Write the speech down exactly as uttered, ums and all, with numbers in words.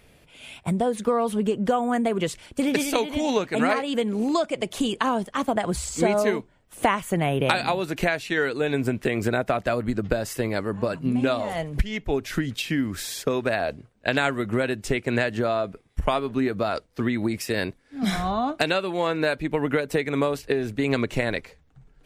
And those girls would get going. They would just... It's so cool looking, and right? And not even look at the key. Oh, I thought that was so... Me too. Fascinating. I, I was a cashier at Linens and things, and I thought that would be the best thing ever. But oh, no, people treat you so bad. And I regretted taking that job probably about three weeks in. Aww. Another one that people regret taking the most is being a mechanic.